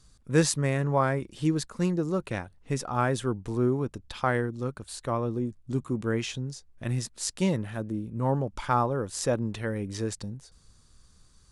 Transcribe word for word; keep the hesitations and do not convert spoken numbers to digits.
This man, why, he was clean to look at. His eyes were blue with the tired look of scholarly lucubrations, and his skin had the normal pallor of sedentary existence.